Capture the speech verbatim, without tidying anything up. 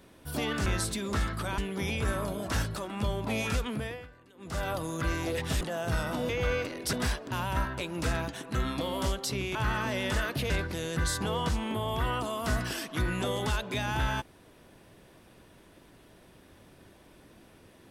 You cry real, come on, be a man about it now. I ain't got no more tears, and I can't cut this no more. You know I got